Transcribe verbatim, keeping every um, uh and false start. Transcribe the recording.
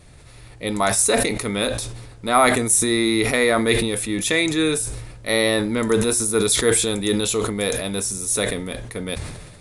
In my second commit, now I can see, hey, I'm making a few changes, and remember, this is the description, the initial commit, and this is the second commit.